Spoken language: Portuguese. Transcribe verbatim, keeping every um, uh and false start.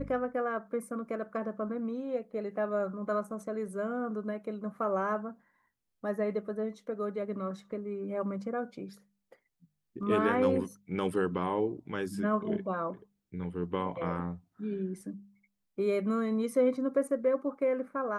ficava aquela, pensando que era por causa da pandemia, que ele tava, não estava socializando, né? Que ele não falava. Mas aí depois a gente pegou o diagnóstico que ele realmente era autista. Ele é não, Mas não verbal, mas não eh, verbal. não verbal. É, Ah, isso. E no início a gente não percebeu porque ele falava.